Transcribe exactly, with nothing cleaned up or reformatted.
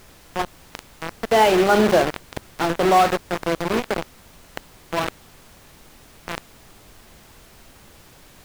Today in London, uh, the largest number of meetings